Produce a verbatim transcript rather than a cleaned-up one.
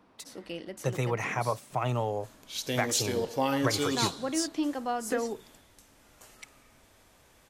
Okay, let's that they would have a final stainless steel appliances. Now, what do you think about so, this?